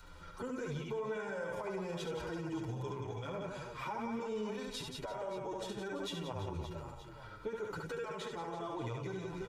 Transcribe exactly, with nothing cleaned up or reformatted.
그런데 이번에 파이낸셜 타임즈 보도를 보면 한미일 집단 뭐 체제로 진화하고 있다. 그러니까 그때 당시 발언하고 연결이